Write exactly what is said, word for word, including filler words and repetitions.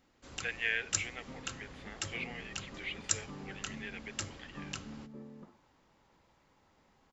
Daniel, jeune apprenti médecin, rejoint une équipe de chasseurs pour éliminer la bête meurtrière.